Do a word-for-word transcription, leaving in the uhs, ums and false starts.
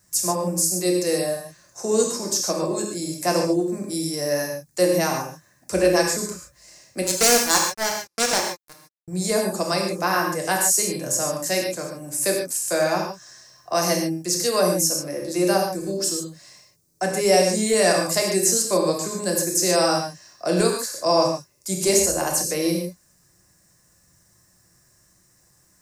som om hun sådan lidt øh, hovedkuts kommer ud i garderoben i øh, den her, på den her klub. Men det er ret Mia, hun kommer ind i baren, det er ret sent, altså omkring klokken fem fyrre, og han beskriver hende som lettere beruset. Og det er lige omkring det tidspunkt, hvor klubben den skal til at, at lukke, og de gæster, der er tilbage.